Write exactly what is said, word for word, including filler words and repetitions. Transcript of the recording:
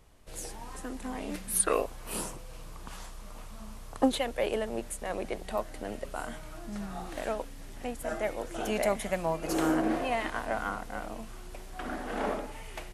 sometimes. So, and syempre, ilang weeks na we didn't talk to them, diba? Mm. Pero they said they're okay. Do you there. talk to them all the time? Yeah, araw-araw.